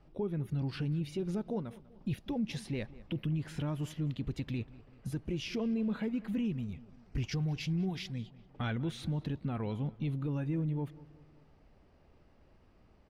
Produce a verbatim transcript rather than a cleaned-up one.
Ковен в нарушении всех законов, и в том числе, тут у них сразу слюнки потекли, запрещенный маховик времени, причем очень мощный. Альбус смотрит на Розу, и в голове у него